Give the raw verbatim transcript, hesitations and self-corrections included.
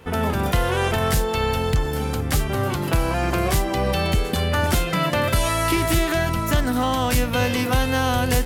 کی تیغ تنهای ولی من